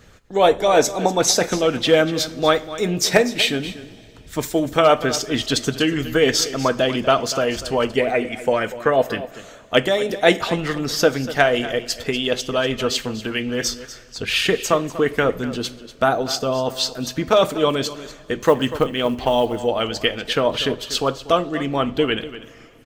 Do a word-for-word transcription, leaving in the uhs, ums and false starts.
Right, guys, I'm on my second load of gems. My intention for full purpose is just to do this and my daily battle staves till I get eighty-five crafting. I gained eight hundred and seven K X P yesterday just from doing this. It's a shit ton quicker than just battle staffs, and to be perfectly honest, it probably put me on par with what I was getting at chart ships, so I don't really mind doing it.